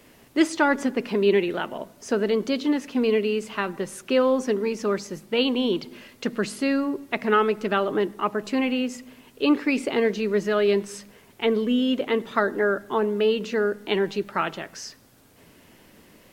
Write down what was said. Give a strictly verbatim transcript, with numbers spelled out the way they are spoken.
This starts at the community level so that Indigenous communities have the skills and resources they need to pursue economic development opportunities, increase energy resilience, and lead and partner on major energy projects.